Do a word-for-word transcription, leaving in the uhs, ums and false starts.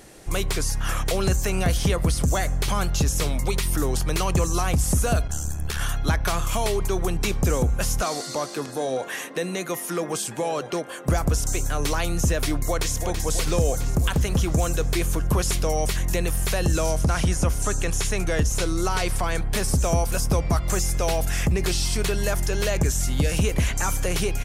Makers, only thing I hear is whack punches and weak flows. Man, all your lines suck. Like a hoe doing deep throw. Let's start with bucket raw. The nigga flow was raw, dope. Rapper spitting lines, every word he spoke was law. I think he won the beef with Christoph, then it fell off. Now he's a freaking singer, it's a life, I am pissed off. Let's talk about Christoph. Niggas should've left a legacy, a hit after hit.